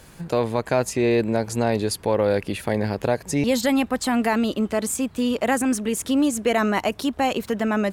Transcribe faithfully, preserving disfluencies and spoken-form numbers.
To w wakacje jednak znajdzie sporo jakichś fajnych atrakcji. Jeżdżenie pociągami Intercity. Razem z bliskimi zbieramy ekipę i wtedy mamy